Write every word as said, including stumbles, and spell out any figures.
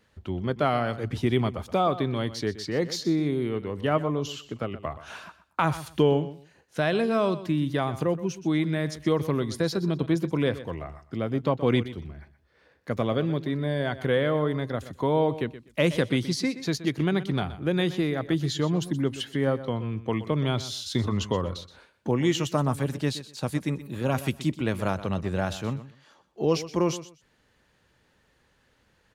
του, με τα επιχειρήματα αυτά, ότι είναι ο εξακόσια εξήντα έξι, ο διάβολος κτλ. Αυτό θα έλεγα ότι για ανθρώπους που είναι έτσι πιο ορθολογιστές αντιμετωπίζεται πολύ εύκολα. Δηλαδή το απορρίπτουμε. Καταλαβαίνουμε ότι είναι ακραίο, είναι γραφικό και έχει απήχηση σε συγκεκριμένα κοινά. Δεν έχει απήχηση όμως στην πλειοψηφία των πολιτών μιας σύγχρονης χώρας. Πολύ σωστά αναφέρθηκες σε αυτή την γραφική πλευρά των αντιδράσεων. Ως προς